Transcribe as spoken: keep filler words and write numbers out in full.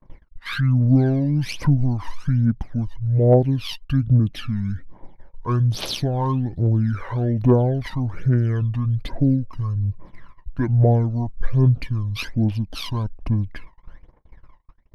She rose to her feet with modest dignity, and silently held out her hand in token that my repentance was accepted.